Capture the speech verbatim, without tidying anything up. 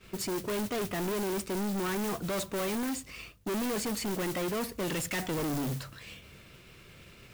cincuenta y también en este mismo año dos poemas, y en mil novecientos cincuenta y dos El rescate del viento.